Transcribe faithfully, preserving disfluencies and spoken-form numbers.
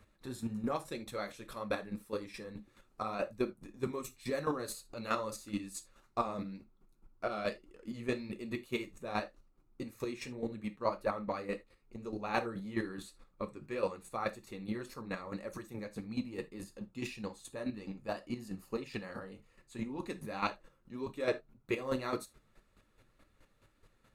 does nothing to actually combat inflation. Uh, the the most generous analyses um, uh, even indicate that inflation will only be brought down by it in the latter years of the bill, in five to ten years from now, and everything that's immediate is additional spending that is inflationary. So you look at that, you look at bailing out